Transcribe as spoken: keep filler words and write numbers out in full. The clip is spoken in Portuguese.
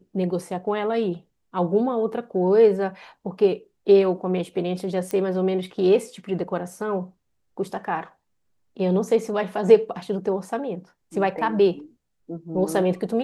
negociar com ela aí. Alguma outra coisa, porque eu, com a minha experiência, já sei mais ou menos que esse tipo de decoração custa caro. E eu não sei se vai fazer parte do teu orçamento, se vai caber Entendi. no Uhum. orçamento que tu me